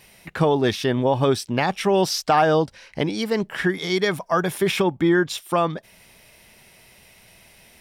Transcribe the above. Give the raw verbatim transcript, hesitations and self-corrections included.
Coalition will host natural, styled, and even creative artificial beards from